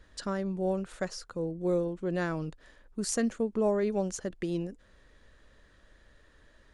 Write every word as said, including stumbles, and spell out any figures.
time-worn fresco, world-renowned, whose central glory once had been